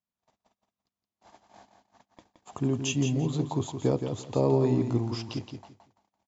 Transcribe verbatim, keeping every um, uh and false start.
включи музыку спят усталые игрушки